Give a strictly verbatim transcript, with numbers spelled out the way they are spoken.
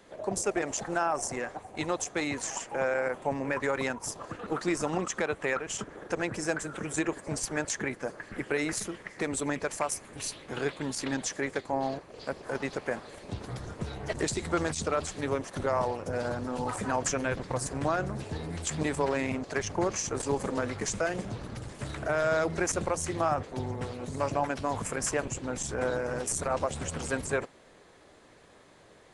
Como sabemos que na Ásia e noutros países, uh, como o Médio Oriente, utilizam muitos caracteres, também quisemos introduzir o reconhecimento de escrita. E para isso temos uma interface de reconhecimento de escrita com a, a dita pen. Este equipamento estará disponível em Portugal uh, no final de janeiro do próximo ano, disponível em três cores, azul, vermelho e castanho. Uh, o preço aproximado, nós normalmente não o referenciamos, mas uh, será abaixo dos trezentos euros.